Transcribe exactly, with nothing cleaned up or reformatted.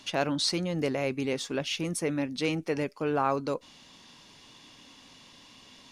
lasciare un segno indelebile sulla scienza emergente del collaudo.